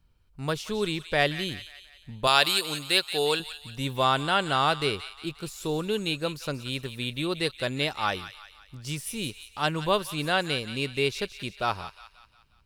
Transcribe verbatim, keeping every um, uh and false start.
मश्हूरी पैह्‌ली बारी उं'दे कोल 'दीवाना' नांऽ दे इक सोनू निगम संगीत वीडियो दे कन्नै आई, जिसी अनुभव सिन्हा ने निर्देशत कीता हा।